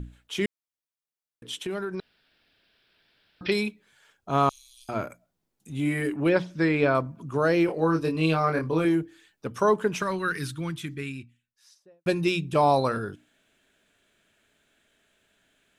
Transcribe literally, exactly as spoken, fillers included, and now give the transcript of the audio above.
It's two hundred p. Uh, you with the uh, gray or the neon and blue. The Pro controller is going to be seventy dollars.